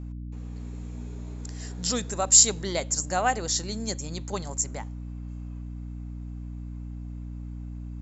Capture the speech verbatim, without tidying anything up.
Джой, ты вообще, блядь, разговариваешь или нет? Я не понял тебя.